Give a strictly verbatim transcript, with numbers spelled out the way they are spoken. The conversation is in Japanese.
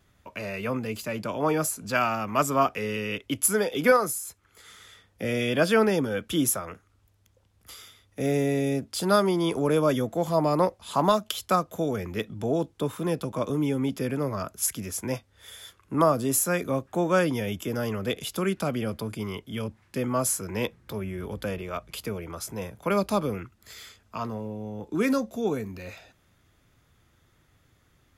えー、読んでいきたいと思います。じゃあまずは、えー、いつつめいきます。えー、ラジオネーム P さん。えー、ちなみに俺は横浜の浜北公園でぼーっと船とか海を見てるのが好きですね。まあ実際学校帰りには行けないので一人旅の時に寄ってますねというお便りが来ておりますね。これは多分あのー、上野公園で